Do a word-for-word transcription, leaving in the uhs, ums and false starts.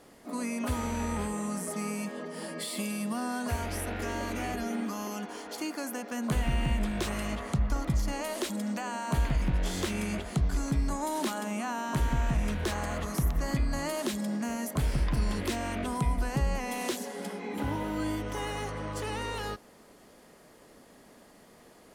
Cu iluzii și mă lași să cad iar în gol. Știi că-s dependente tot ce îmi dai. Și când nu mai ai dragoste nebunesc, tu chiar nu vezi. Uite ce